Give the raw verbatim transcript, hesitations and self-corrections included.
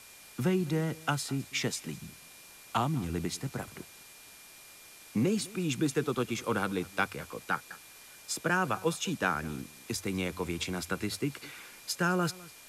Vejde asi šest lidí. A měli byste pravdu. Nejspíš byste to totiž odhadli tak jako tak. Zpráva o sčítání, stejně jako většina statistik, stála